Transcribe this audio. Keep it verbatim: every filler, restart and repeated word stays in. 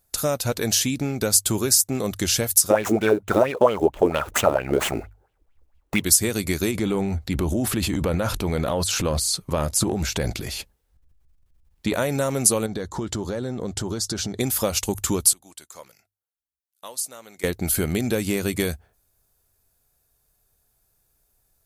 Stadtrat hat entschieden, dass Touristen und Geschäftsreisende drei Euro pro Nacht zahlen müssen. Die bisherige Regelung, die berufliche Übernachtungen ausschloss, war zu umständlich. Die Einnahmen sollen der kulturellen und touristischen Infrastruktur zugutekommen. Ausnahmen gelten für Minderjährige,